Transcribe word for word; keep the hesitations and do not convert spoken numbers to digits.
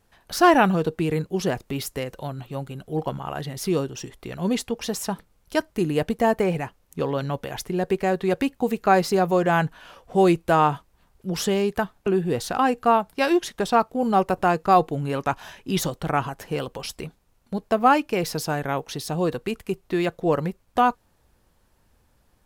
Sairaanhoitopiirin useat pisteet on jonkin ulkomaalaisen sijoitusyhtiön omistuksessa, ja tiliä pitää tehdä, jolloin nopeasti läpikäytyjä pikkuvikaisia voidaan hoitaa useita lyhyessä aikaa, ja yksikkö saa kunnalta tai kaupungilta isot rahat helposti. Mutta vaikeissa sairauksissa hoito pitkittyy ja kuormittaa